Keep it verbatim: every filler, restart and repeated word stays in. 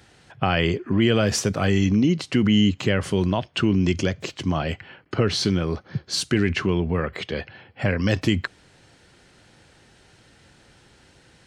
I realized that I need to be careful not to neglect my personal spiritual work, the Hermetic